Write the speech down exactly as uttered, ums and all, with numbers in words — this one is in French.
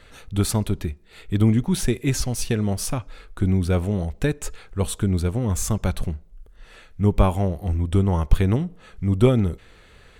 de sainteté. Et donc du coup, c'est essentiellement ça que nous avons en tête lorsque nous avons un saint patron. Nos parents, en nous donnant un prénom, nous donnent